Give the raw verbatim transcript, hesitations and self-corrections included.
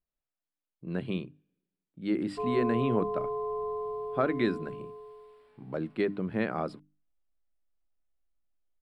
نہیں، یہ اس لیے نہیں ہوتا، ہرگز نہیں، بلکہ تمہیں آزما